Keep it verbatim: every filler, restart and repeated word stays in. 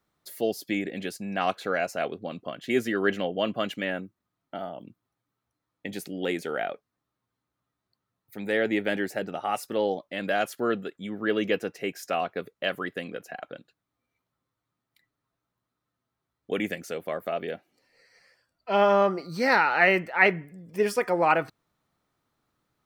full speed and just knocks her ass out with one punch. He is the original One Punch Man, um, and just lays her out. From there, the Avengers head to the hospital, and that's where the, you really get to take stock of everything that's happened. What do you think so far, Fabio? Um, yeah, I, I, there's like a lot of